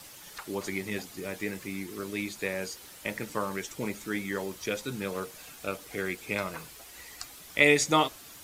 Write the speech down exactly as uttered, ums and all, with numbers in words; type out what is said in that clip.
Once again, his identity released as and confirmed as twenty-three-year-old Justin Miller of Perry County. And it's not